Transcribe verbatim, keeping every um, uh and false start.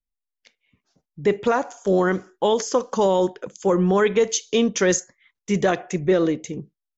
The platform also called for mortgage interest deductibility.